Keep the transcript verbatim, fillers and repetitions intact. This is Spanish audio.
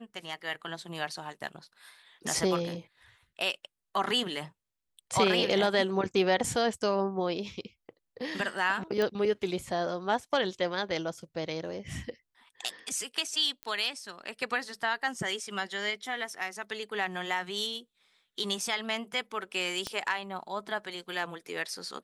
tenía que ver con los universos alternos. No sé por qué. Sí, Eh, horrible, sí, eh, lo horrible, del multiverso estuvo muy, ¿verdad? muy, u- muy utilizado, más por el tema de los superhéroes. Es que sí, por eso, es que por eso estaba cansadísima. Yo de hecho a, las- a esa película no la vi inicialmente porque dije, ay no, otra película de multiversos,